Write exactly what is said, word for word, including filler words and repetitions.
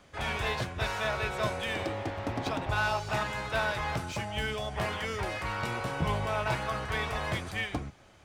Purée, je préfère les ordures. J'en ai marre de la montagne, je suis mieux en banlieue. Pour moi la country, le futur.